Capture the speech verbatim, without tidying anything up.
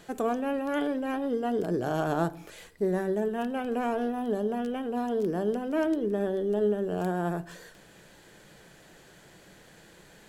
La la la la la la la la la la la la la la la la la la la la la la la.